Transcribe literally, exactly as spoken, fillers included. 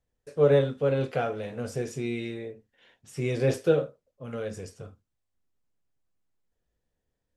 por el, por el cable. No sé si, si es esto o no es esto.